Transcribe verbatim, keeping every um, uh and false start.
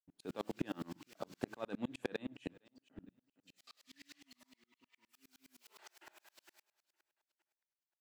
Você toca o piano. O teclado é muito diferente.